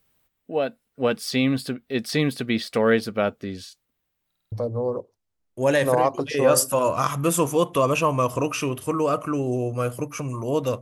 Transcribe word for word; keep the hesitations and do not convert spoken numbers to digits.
what what seems to it seems to be stories about these. طيب هو ولا لو يفرق له عاقل ايه يا شوية. اسطى؟ احبسه في اوضته يا باشا وما يخرجش، ويدخل له اكله وما يخرجش من الاوضه.